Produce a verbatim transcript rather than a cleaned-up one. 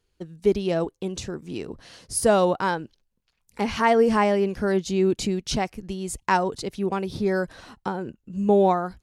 video interview. So um, I highly, highly encourage you to check these out if you want to hear um, more